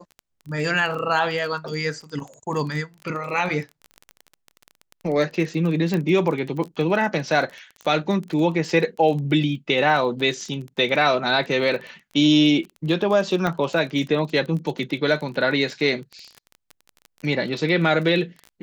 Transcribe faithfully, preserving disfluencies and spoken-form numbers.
Me dio una rabia cuando vi eso, te lo juro, me dio pero rabia. O es que sí, no tiene sentido porque tú, tú vas a pensar, Falcon tuvo que ser obliterado, desintegrado, nada que ver. Y yo te voy a decir una cosa, aquí tengo que darte un poquitico de la contraria, y es que, mira, yo sé que Marvel